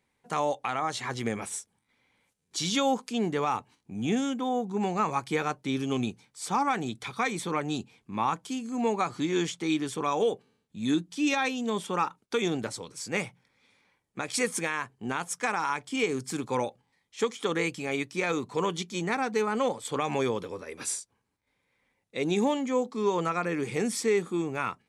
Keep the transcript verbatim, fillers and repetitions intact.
姿を現し始めます。地上付近では入道雲が湧き上がっているのに、さらに高い空に巻雲が浮遊している空を雪合いの空というんだそうですね。まあ、季節が夏から秋へ移る頃、初期と冷気が行き合うこの時期ならではの空模様でございます。え日本上空を流れる偏西風が